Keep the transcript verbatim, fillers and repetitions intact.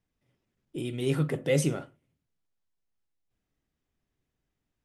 Y me dijo que pésima.